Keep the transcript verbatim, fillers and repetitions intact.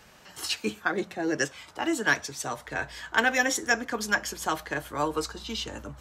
Three Harry calendars. That is an act of self-care. And I'll be honest, it then becomes an act of self-care for all of us because you share them.